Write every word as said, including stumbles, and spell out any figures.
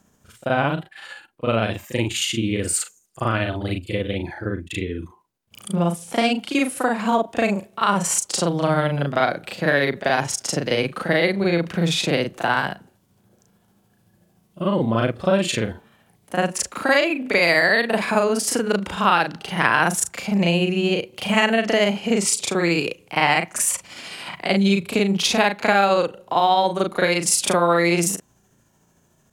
that, but I think she is finally getting her due. Well, thank you for helping us to learn about Carrie Best today, Craig. We appreciate that. Oh, my pleasure. That's Craig Baird, host of the podcast Canadian Canada History X. And you can check out all the great stories